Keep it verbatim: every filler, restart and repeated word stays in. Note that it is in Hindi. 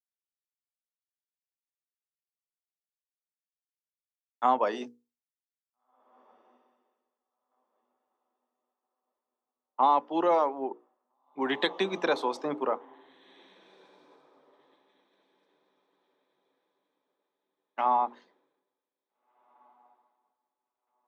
हाँ भाई। हाँ, पूरा वो वो डिटेक्टिव की तरह सोचते हैं पूरा। हाँ।